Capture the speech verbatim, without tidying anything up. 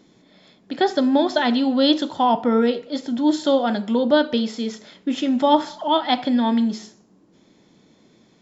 Because the most ideal way to cooperate is to do so on a global basis which involves all economies.